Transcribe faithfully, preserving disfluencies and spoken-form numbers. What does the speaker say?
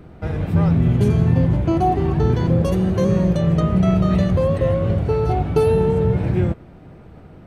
In the front.